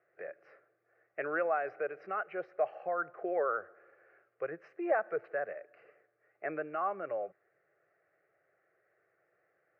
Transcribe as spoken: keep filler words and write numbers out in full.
bit and realize that it's not just the hardcore, but it's the apathetic and the nominal.